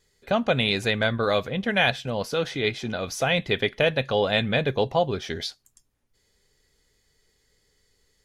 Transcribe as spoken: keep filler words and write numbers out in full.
The company is a member of International Association of Scientific, Technical and Medical Publishers.